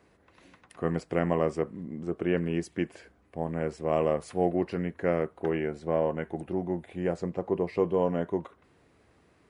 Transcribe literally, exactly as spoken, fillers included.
koja me spremala za, za prijemni ispit, pa ona je zvala svog učenika koji je zvao nekog drugog i ja sam tako došao do nekog